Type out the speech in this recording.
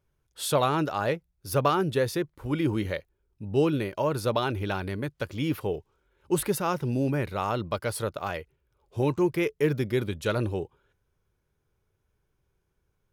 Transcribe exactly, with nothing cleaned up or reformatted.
سڑاند آئے، زبان جیسے پھولی ہوئی ہے، بولنے اور زبان ہلانے میں تکلیف ہو، اس کے ساتھ منہ میں رال بکثرت آئے، ہونٹوں کے ارد گرد جلن ہو۔